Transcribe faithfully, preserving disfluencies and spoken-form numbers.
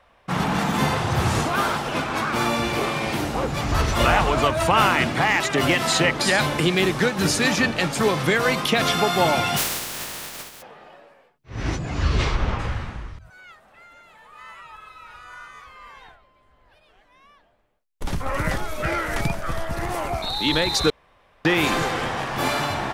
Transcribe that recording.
That was a fine pass to get six. Yep, he made a good decision and threw a very catchable ball. He makes the D.